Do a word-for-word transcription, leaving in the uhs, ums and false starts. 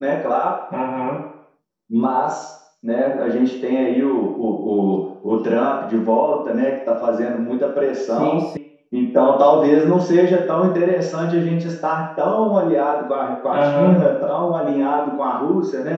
né, claro, uhum. mas, né, a gente tem aí o, o, o, o Trump de volta, né, que está fazendo muita pressão, sim, sim. Então talvez não seja tão interessante a gente estar tão aliado com a, com a uhum. China, tão alinhado com a Rússia, né?